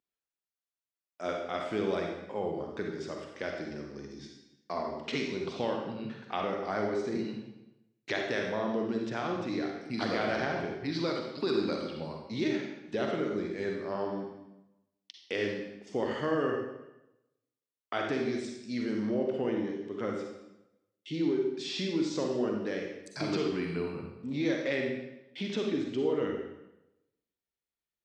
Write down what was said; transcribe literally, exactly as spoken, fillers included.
I I feel like oh my goodness, I forgot the young lady's um, Caitlin Clark. Mhm. Out of Iowa State Mhm. got that Mamba mentality. I He's I left gotta his have mark. it. He's left clearly left his mark. Yeah, definitely, and, um and for her I think it's even more poignant because he would she was someone that he Alex took Green knew her. Yeah, and he took his daughter